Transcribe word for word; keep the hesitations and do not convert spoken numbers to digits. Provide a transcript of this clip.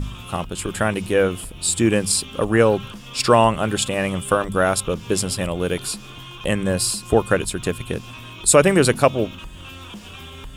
Compass. We're trying to give students a real strong understanding and firm grasp of business analytics in this four-credit certificate. So I think there's a couple